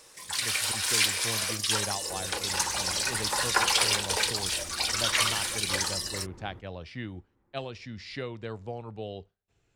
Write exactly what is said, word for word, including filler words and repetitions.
this is going to be a great outlier for this team. It is a perfect storm of sorts, but that's not going to be the best way to attack L S U. L S U showed they're vulnerable